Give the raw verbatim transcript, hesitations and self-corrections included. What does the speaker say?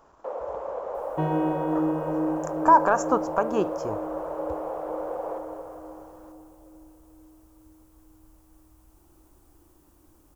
Как растут спагетти?